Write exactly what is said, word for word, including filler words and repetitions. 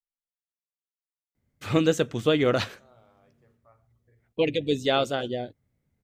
donde se puso a llorar, Ay, qué parte. porque pues ya, o sea, ya